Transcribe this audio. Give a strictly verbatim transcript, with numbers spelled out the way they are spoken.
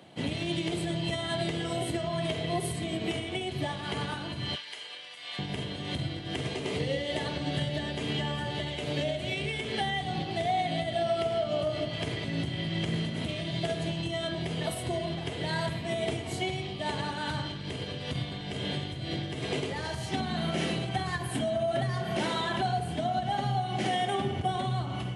Mi disegnare illusioni e possibilità, e la moneta di alle per il velo nero. Immaginiamo nasconda la felicità. Lasciami da sola, farlo solo per un po'.